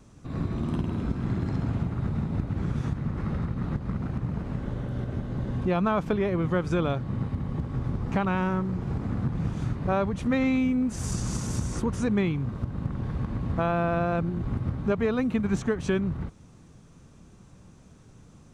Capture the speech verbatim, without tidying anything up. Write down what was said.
Yeah, I'm now affiliated with Revzilla Can-Am, uh, which means, what does it mean? Um, there'll be a link in the description